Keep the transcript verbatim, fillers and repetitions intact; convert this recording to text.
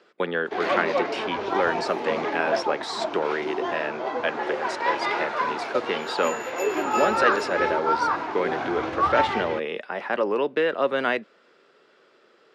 when you're we're trying to teach learn something as like storied and advanced as Cantonese cooking. So once I decided I was going to do it professionally, I had a little bit of an idea